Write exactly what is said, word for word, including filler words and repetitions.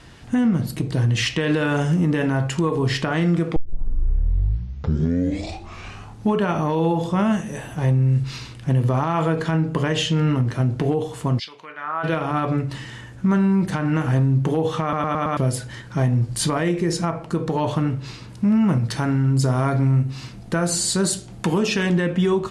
Es gibt eine Stelle in der Natur, wo Stein geboren wird. Oder auch ein, eine Ware kann brechen, man kann Bruch von Schokolade haben, man kann einen Bruch haben, was ein Zweig ist abgebrochen. Man kann sagen, dass es Brüche in der Biografie